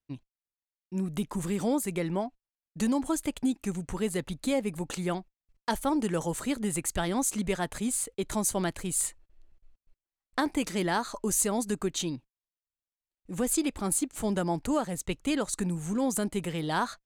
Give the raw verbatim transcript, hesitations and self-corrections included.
Nous découvrirons également de nombreuses techniques que vous pourrez appliquer avec vos clients afin de leur offrir des expériences libératrices et transformatrices. Intégrer l'art aux séances de coaching. Voici les principes fondamentaux à respecter lorsque nous voulons intégrer l'art